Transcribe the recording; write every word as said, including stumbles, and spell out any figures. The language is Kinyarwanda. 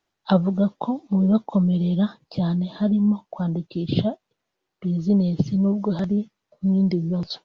Avuga ko mu bibakomerera cyane harimo kwandikisha bizinesi n'ubwo hari n'ibindi bibazo